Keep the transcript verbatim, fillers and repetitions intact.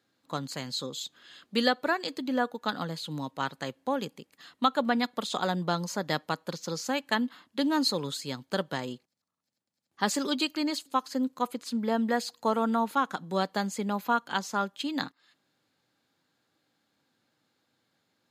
konsensus. Bila peran itu dilakukan oleh semua partai politik, maka banyak persoalan bangsa dapat terselesaikan dengan solusi yang terbaik. Hasil uji klinis vaksin covid sembilan belas CoronaVac buatan Sinovac asal Cina